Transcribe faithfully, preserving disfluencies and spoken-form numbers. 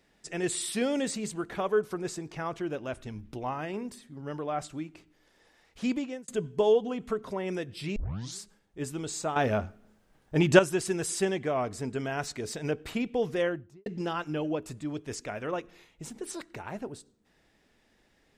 And as soon as he's recovered from this encounter that left him blind, you remember last week, he begins to boldly proclaim that Jesus is the Messiah. And he does this in the synagogues in Damascus. And the people there did not know what to do with this guy. They're like, isn't this a guy that was...